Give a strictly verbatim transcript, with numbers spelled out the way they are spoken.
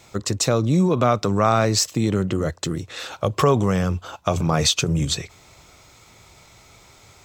to tell you about the Rise Theater Directory, a program of Maestro Music.